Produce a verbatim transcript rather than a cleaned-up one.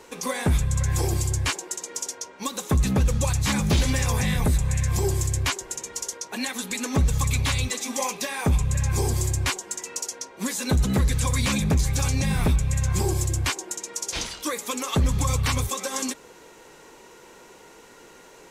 The ground. Motherfuckers better watch out for the male hounds. I never been the motherfucking gang that you all down. Risen up the purgatory, all you bitches done now. Straight from the underworld, coming for the under.